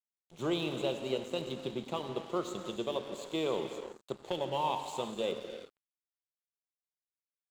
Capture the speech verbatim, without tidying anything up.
Dreams as the incentive to become the person, to develop the skills, to pull them off someday.